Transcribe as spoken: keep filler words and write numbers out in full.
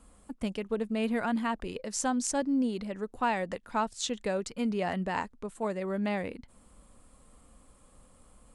I think it would have made her unhappy if some sudden need had required that Crofts should go to India and back before they were married.